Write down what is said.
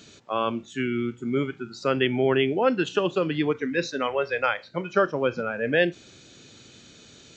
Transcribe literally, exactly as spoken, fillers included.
um, to to move it to the Sunday morning. One, to show some of you what you're missing on Wednesday nights. Come to church on Wednesday night. Amen.